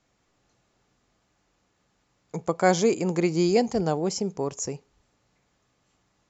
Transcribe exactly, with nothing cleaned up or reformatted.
покажи ингредиенты на восемь порций